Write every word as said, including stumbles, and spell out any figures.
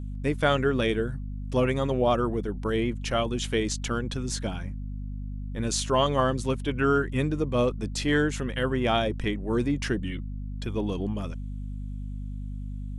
They found her later, floating on the water with her brave, childish face turned to the sky. And as strong arms lifted her into the boat, the tears from every eye paid worthy tribute to the little mother.